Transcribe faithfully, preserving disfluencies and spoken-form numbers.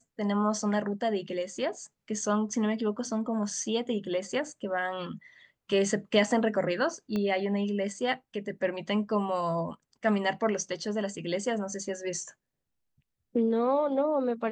tenemos una ruta de iglesias, que son, si no me equivoco, son como siete iglesias que van, que se, que hacen recorridos, y hay una iglesia que te permiten como caminar por los techos de las iglesias, no sé si has visto. No, no, me parece